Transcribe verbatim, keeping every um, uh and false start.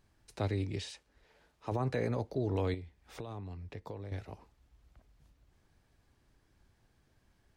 starigis, havante en okuloj flamon de kolero.